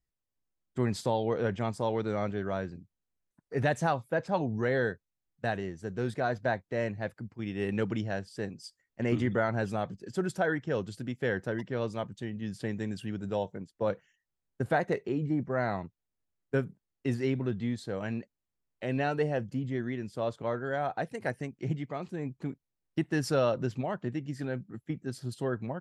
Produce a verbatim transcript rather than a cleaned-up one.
Jordan Stallworth, uh, John Stallworth, and Andre Rison. That's how that's how rare that is. That those guys back then have completed it, and nobody has since. And A J mm-hmm. Brown has an opportunity. So does Tyreek Hill. Just to be fair, Tyreek Hill has an opportunity to do the same thing this week with the Dolphins. But the fact that A J Brown the, is able to do so, and and now they have D J Reed and Sauce Gardner out. I think I think A J Brown's going to get this uh this mark. I think he's going to repeat this historic mark